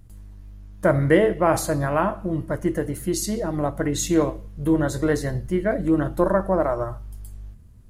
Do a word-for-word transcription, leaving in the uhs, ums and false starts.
També va assenyalar un petit edifici amb l'aparició d'una església antiga i una torre quadrada.